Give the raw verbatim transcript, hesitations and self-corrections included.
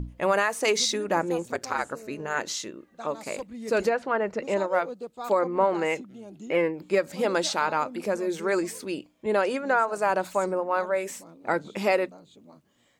And when I say shoot, I mean photography, not shoot. Okay. So just wanted to interrupt for a moment and give him a shout out because it was really sweet. You know, even though I was at a Formula One race or headed